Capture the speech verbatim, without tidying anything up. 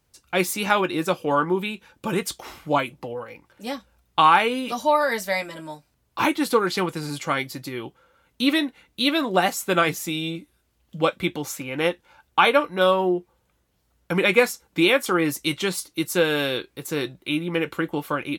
I see how it is a horror movie, but it's quite boring. Yeah. I... The horror is very minimal. I just don't understand what this is trying to do. Even even less than I see what people see in it. I don't know... I mean, I guess the answer is it just... It's a it's an eighty-minute prequel for an